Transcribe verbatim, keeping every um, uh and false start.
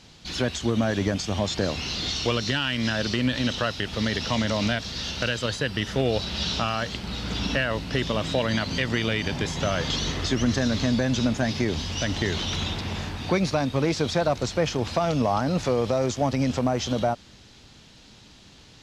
Threats were made against the hostel. Well, again, uh, it'd be inappropriate for me to comment on that. But as I said before, uh, our people are following up every lead at this stage. Superintendent Ken Benjamin, thank you. Thank you. Queensland Police have set up a special phone line for those wanting information about